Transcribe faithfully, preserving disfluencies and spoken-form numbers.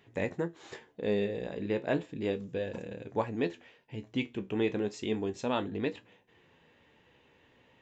بتاعتنا آه اللي هي ب ألف، اللي هي بواحد متر، هيديك تلتمية تمانية وتسعين فاصلة سبعة ملم.